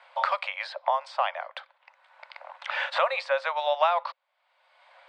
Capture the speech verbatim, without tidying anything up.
cookies on sign-out. Sony says it will allow